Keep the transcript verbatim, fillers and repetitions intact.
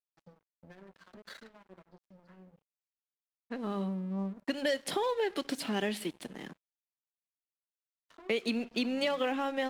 나는 다른 실력을 얻었으면 하는 게. 어, 근데 처음에부터 잘할 수 있잖아요. 처음 왜 임, 입력을 하면